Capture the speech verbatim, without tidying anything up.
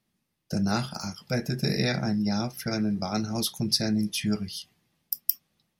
Danach arbeitete er ein Jahr für einen Warenhauskonzern in Zürich.